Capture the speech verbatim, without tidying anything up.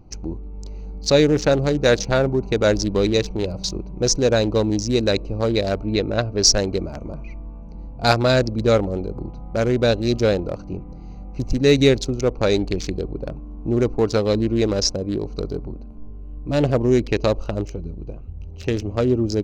بود. سایر روشنهایی در چرم بود که بر زیباییش می‌افزود، مثل رنگامیزی لکه‌های ابری محو سنگ مرمر. احمد بیدار مانده بود. برای بقیه جا انداختیم. فتیله گرترود را پایین کشیده بودم. نور پرتقالی روی مثنوی افتاده بود. من هم روی کتاب خم شده بودم. چشم‌های روزگار